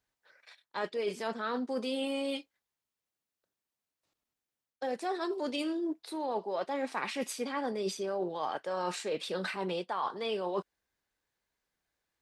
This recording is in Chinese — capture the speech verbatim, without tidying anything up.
啊，对，焦糖布丁，呃，焦糖布丁做过，但是法式其他的那些我的水平还没到，那个我